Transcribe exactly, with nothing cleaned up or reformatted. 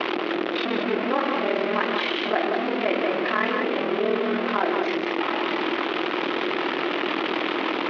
She did not have much, but looked at the kind and warm heart.